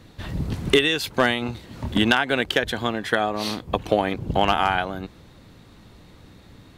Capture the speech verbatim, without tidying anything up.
It is spring. You're not going to catch a hundred trout on a point on an island.